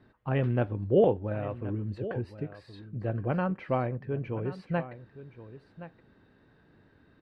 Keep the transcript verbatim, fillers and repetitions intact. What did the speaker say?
I am never more aware of a room's acoustics than when I'm trying to enjoy a snack.